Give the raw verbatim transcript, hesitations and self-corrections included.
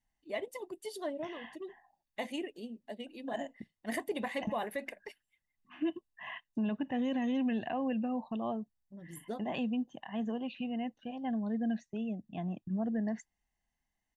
يعني انت ما كنتيش غيرانه؟ قلت له اغير ايه؟ اغير ايه؟ ما انا انا خدت اللي بحبه على فكره. لو كنت غير هغير من الاول بقى وخلاص. ما بالظبط. لا يا بنتي، عايزه اقول لك في بنات فعلا مريضه نفسيا، يعني المرض النفسي